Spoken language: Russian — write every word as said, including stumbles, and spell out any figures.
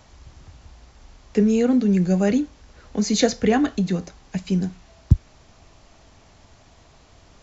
ты мне ерунду не говори, он сейчас прямо идет, афина